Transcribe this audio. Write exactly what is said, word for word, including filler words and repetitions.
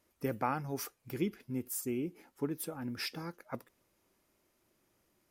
Der Bahnhof Griebnitzsee wurde zu einem stark abgelegenen